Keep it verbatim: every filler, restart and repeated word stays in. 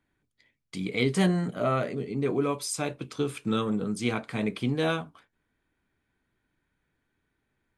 die Eltern äh, in, in der Urlaubszeit betrifft, ne? Und, und sie hat keine Kinder.